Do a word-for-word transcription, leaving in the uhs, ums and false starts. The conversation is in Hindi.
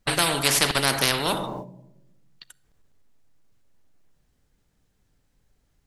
जानता हूँ कैसे बनाते हैं वो।